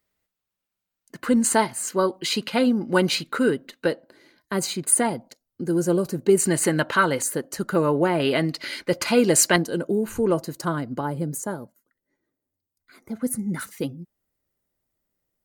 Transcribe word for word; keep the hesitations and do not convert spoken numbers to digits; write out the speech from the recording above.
The princess, well, she came when she could, but as she'd said, there was a lot of business in the palace that took her away, and the tailor spent an awful lot of time by himself. And there was nothing.